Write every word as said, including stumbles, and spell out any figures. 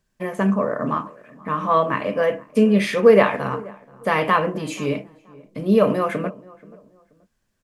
人三口人嘛，然后买一个经济实惠点儿的，在大温地区，你有没有什么